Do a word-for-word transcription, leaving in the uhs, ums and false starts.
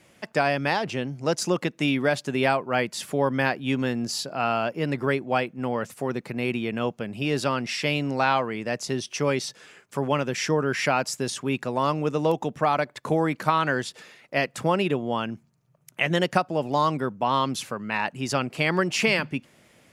I imagine. Let's look at the rest of the outrights for Matt Youmans uh, in the Great White North for the Canadian Open. He is on Shane Lowry. That's his choice for one of the shorter shots this week, along with a local product, Corey Connors, at twenty to one. And then a couple of longer bombs for Matt. He's on Cameron Champ. He